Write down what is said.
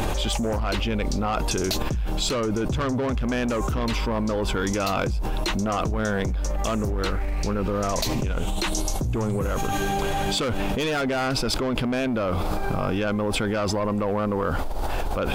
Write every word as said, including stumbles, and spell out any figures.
It's just more hygienic not to. So the term going commando comes from military guys not wearing underwear when they're out, you know, doing whatever. So anyhow, guys, that's going commando. Uh, yeah, military guys, a lot of them don't wear underwear. But